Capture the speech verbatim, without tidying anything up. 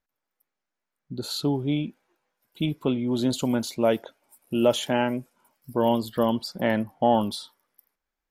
The Suhi people use instruments like lashang, bronze drums and horns.